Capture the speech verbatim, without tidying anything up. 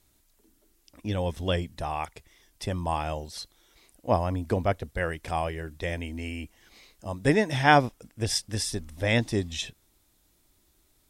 you know, of late, Doc, Tim Miles. Well, I mean, going back to Barry Collier, Danny Nee, um, they didn't have this this advantage